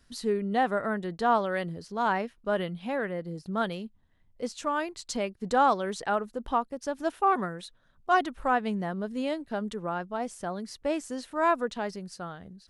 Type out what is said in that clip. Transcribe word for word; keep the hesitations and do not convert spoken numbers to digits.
who never earned a dollar in his life but inherited his money, is trying to take the dollars out of the pockets of the farmers by depriving them of the income derived by selling spaces for advertising signs.